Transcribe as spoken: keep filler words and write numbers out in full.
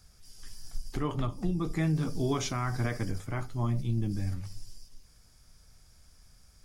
Troch noch ûnbekende oarsaak rekke de frachtwein yn de berm.